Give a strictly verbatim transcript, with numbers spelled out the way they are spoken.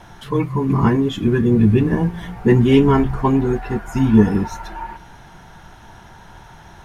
Vollkommen einig über den Gewinner, wenn jemand Condor-Cat-Sieger ist.